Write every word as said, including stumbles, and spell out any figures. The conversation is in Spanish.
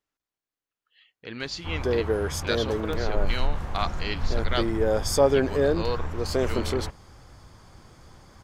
El mes siguiente, la sombra se unió a El Sagrado, the uh, southern end of the San Francisco.